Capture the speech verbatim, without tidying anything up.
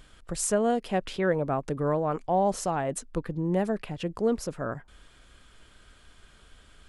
Priscilla kept hearing about the girl on all sides, but could never catch a glimpse of her.